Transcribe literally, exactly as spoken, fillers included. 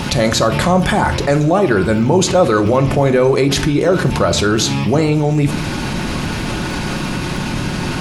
Tanks are compact and lighter than most other one point oh H P air compressors, weighing only